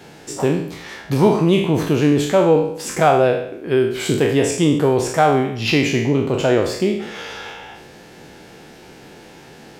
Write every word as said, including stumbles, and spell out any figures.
Dwóch mnichów, którzy mieszkało w skale, przy takiej jaskini koło skały dzisiejszej Góry Poczajowskiej,